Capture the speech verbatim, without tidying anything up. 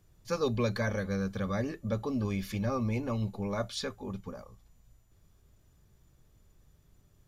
Aquesta doble càrrega de treball va conduir finalment a un col·lapse corporal.